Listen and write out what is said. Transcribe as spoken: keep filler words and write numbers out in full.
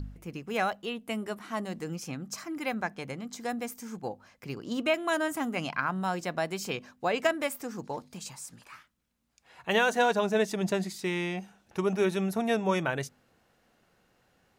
드리고요. 일 등급 한우 등심 천 그램 받게 되는 주간베스트 후보 그리고 이백만 원 상당의 안마의자 받으실 월간베스트 후보 되셨습니다. 안녕하세요. 정선혜 씨, 문천식 씨. 두 분도 요즘 송년 모임 많으시...